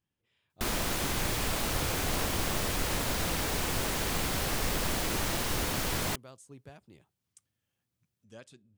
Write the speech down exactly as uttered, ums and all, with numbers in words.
Uh, about sleep apnea. That's a